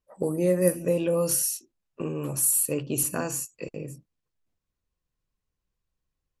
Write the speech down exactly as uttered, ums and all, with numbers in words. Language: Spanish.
Jugué desde los, no sé, quizás eh,